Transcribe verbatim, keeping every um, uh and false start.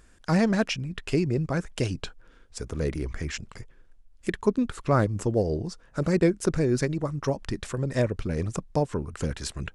"I imagine it came in by the gate," said the lady impatiently. "It couldn't have climbed the walls, and I don't suppose anyone dropped it from an aeroplane as a Bovril advertisement.